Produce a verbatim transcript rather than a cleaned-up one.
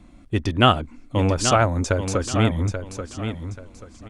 It did not, unless silence had such meaning.